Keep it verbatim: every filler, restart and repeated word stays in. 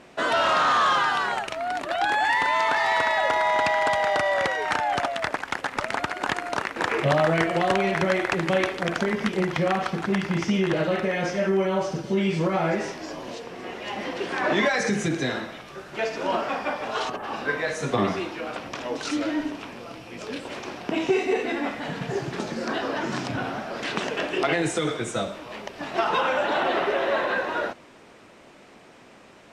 All right, while we invite, invite uh, Tracy and Josh to please be seated, I'd like to ask everyone else to please rise. You guys can sit down. Guest of honor. The guest of honor. I'm going to soak this up.